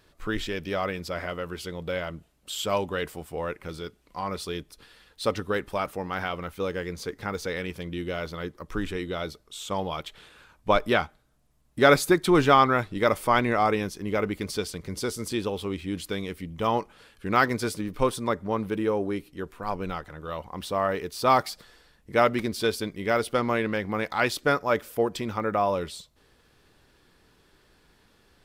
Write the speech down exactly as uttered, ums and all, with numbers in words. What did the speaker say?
appreciate the audience I have every single day. I'm so grateful for it because it honestly, it's such a great platform I have, and I feel like I can say, kind of say anything to you guys, and I appreciate you guys so much. But yeah, you got to stick to a genre, you got to find your audience, and you got to be consistent. Consistency is also a huge thing. If you don't, if you're not consistent, if you're posting like one video a week, you're probably not going to grow. I'm sorry, it sucks. You got to be consistent. You got to spend money to make money. I spent like fourteen hundred dollars